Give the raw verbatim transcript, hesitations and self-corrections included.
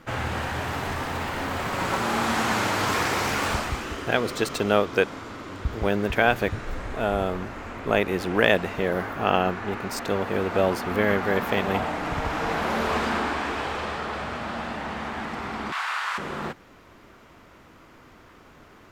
That was just to note that when the traffic um, light is red here, um, you can still hear the bells very, very faintly.